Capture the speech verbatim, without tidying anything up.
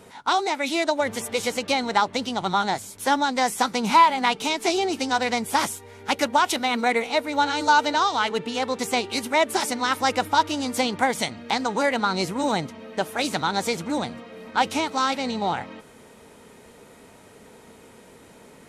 I'll never hear the word suspicious again without thinking of Among Us. Someone does something bad and I can't say anything other than sus. I could watch a man murder everyone I love and all I would be able to say is red sus and laugh like a fucking insane person. And the word Among is ruined. The phrase Among Us is ruined. I can't lie anymore.